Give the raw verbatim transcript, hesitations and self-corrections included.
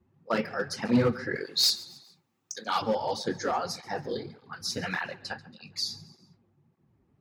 Like Artemio Cruz, the novel also draws heavily on cinematic techniques.